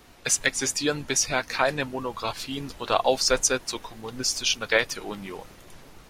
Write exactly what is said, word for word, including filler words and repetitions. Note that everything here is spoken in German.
Es existieren bisher keine Monographien oder Aufsätze zur kommunistischen Räteunion.